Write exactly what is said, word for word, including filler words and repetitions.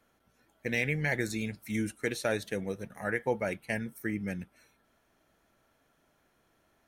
Canadian magazine Fuse criticized him with an article by Ken Friedman.